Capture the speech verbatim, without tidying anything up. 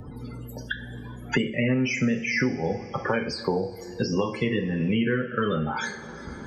The Anne Schmidt Schule, a private school, is located in Nieder-Erlenbach.